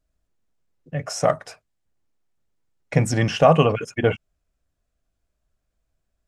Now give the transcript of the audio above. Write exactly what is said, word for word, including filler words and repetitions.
Exakt. Kennst du den Staat oder weißt du, wie der